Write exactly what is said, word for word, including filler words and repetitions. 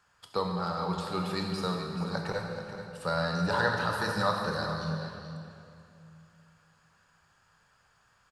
شفتهم آه، وصلوا لفين بسبب المذاكرة. فدي حاجة بتحفزني أكتر يعني.